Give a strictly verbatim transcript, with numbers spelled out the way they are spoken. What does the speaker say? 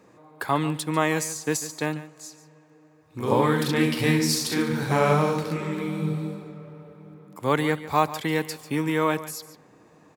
Come to my assistance. Lord, make haste to help me. Gloria Patri et Filio et